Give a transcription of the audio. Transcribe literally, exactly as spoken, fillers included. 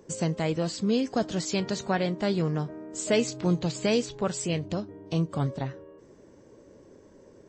sesenta y dos mil cuatrocientos cuarenta y uno, seis punto seis por ciento, en contra.